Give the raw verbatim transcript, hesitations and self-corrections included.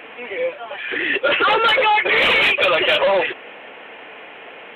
Oh my god, Greg! I feel like at home.